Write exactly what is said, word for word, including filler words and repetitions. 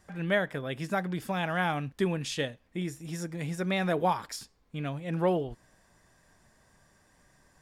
Captain America. Like, he's not gonna be flying around doing shit. He's he's a, he's a man that walks, you know, and rolls.